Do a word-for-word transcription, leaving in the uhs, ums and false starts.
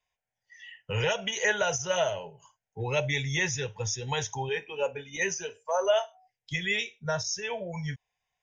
Rabbi Elazar, ou Rabbi Eliezer, para ser mais correto, Rabbi Eliezer fala que ele nasceu